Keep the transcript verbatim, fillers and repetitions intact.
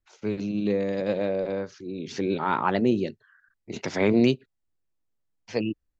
في ال في في الع- عالميا. انت فاهمني؟